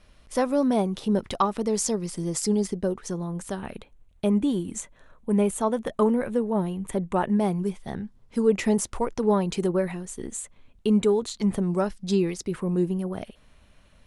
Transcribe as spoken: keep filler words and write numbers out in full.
Several men came up to offer their services as soon as the boat was alongside, and these, when they saw that the owner of the wines had brought men with them who would transport the wine to the warehouses, indulged in some rough jeers before moving away.